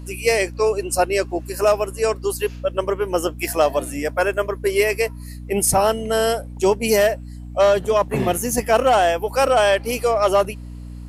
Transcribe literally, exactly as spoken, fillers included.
है। एक तो इंसानी हकूक की खिलाफ वर्जी है और दूसरे नंबर पे मजहब की खिलाफ वर्जी है। पहले नंबर पे ये है कि इंसान जो भी है जो अपनी मर्जी से कर रहा है वो कर रहा है, ठीक है, आज़ादी